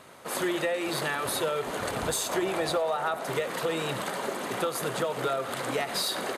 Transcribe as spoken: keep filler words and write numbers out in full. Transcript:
Three days now, so the stream is all I have to get clean. It does the job though, yes.